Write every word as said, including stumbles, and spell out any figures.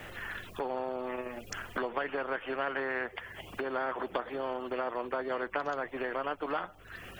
con los bailes regionales de la agrupación de la rondalla oretana de aquí de Granátula,